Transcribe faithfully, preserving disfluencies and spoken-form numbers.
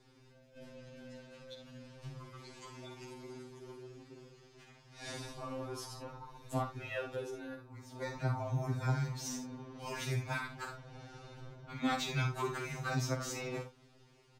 Fuck me up, isn't it? We spend our whole lives holding back. Imagine how quickly you can succeed.